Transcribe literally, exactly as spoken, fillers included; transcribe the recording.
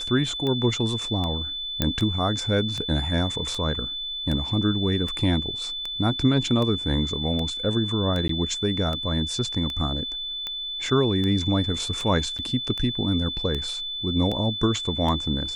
three score bushels of flour, and two hogsheads and a half of cider, and a hundred weight of candles, not to mention other things of almost every variety which they got by insisting upon it. Surely these might have sufficed to keep the people in their place, with no outburst of wantonness.